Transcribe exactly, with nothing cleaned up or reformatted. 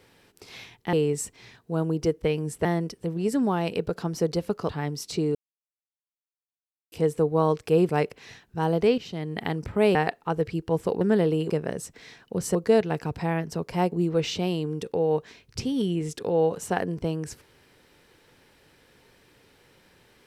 days when we did things. And the reason why it becomes so difficult times to, because the world gave like validation and praise that other people thought were similarly givers or so good, like our parents or care. We were shamed or teased or certain things